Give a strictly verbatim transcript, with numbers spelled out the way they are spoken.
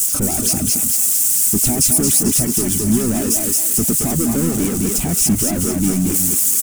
collapsed. The task force detectives realized that the probability of the taxi driver being